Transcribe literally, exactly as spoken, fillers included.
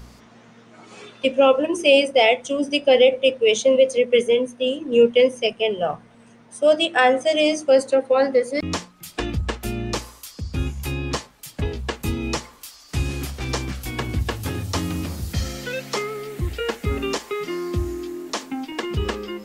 The problem says that choose the correct equation which represents the Newton's second law. So the answer is, first of all, this is